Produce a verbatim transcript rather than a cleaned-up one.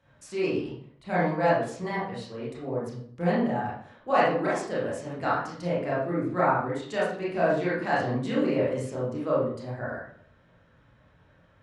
See, turning rather snappishly towards Brenda, why, the rest of us have got to take up Ruth Roberts just because your cousin Julia is so devoted to her.